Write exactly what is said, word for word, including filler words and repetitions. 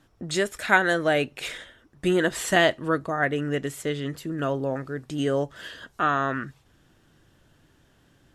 just kind of like being upset regarding the decision to no longer deal. Um,